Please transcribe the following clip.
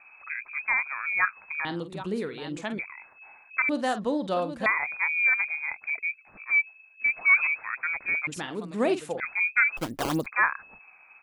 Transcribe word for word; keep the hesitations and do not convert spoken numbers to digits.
and looked bleary and trembling. With that bulldog man with great force.